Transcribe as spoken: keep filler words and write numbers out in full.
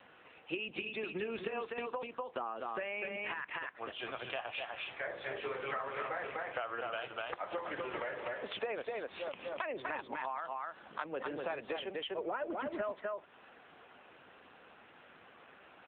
He teaches new salespeople the same tactics. What's your cash? Driver to the bank. Mister Davis, Davis. My name's Matt Maher. I'm with Inside Edition. But why would you tell...